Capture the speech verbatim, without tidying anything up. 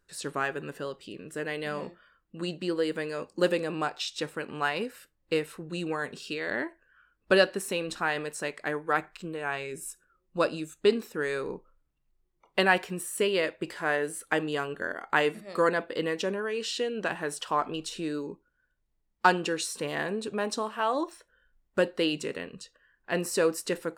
to survive in the Philippines. And I know mm-hmm. we'd be living a, living a much different life if we weren't here. But at the same time, it's like I recognize what you've been through. And I can say it because I'm younger. I've mm-hmm. grown up in a generation that has taught me to understand mental health, but they didn't. And so it's difficult